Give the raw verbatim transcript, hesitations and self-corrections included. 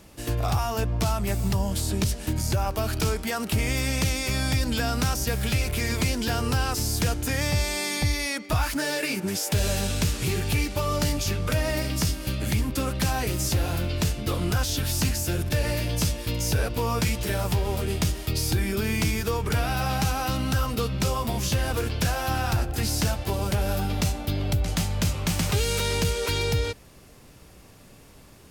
Але пам'ять носить запах той п'янки. Він для нас як ліки, він для нас святий. Пахне рідний степ, гіркий полин чи брець. Він торкається до наших всіх сердець. Це повітря волі, сили і добра. Нам додому вже вертатися пора.